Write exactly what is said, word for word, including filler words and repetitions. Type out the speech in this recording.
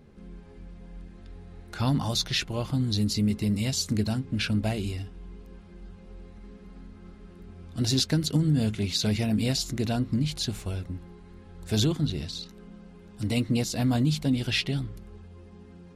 Kaum ausgesprochen sind sie mit den ersten Gedanken schon bei ihr. Und es ist ganz unmöglich, solch einem ersten Gedanken nicht zu folgen. Versuchen Sie es und denken jetzt einmal nicht an Ihre Stirn.